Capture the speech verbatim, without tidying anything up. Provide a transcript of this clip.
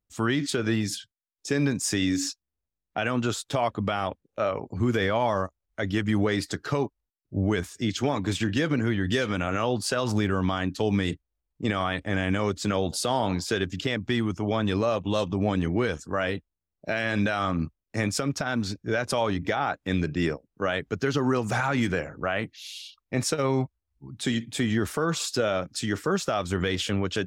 for each of these tendencies, I don't just talk about uh, who they are. I give you ways to cope with each one because you're given who you're given. An old sales leader of mine told me, you know, I, and I know it's an old song, said, if you can't be with the one you love, love the one you're with. Right. And, um, and sometimes that's all you got in the deal. Right. But there's a real value there. Right. And so to, to your first, uh, to your first observation, which I,